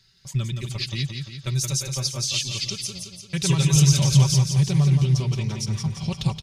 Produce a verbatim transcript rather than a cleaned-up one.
damit ihr versteht, dann ist das etwas, was ich unterstütze. Hätte man, so, übrigens, auch, was, hätte man übrigens auch bei den ganzen Harry Potter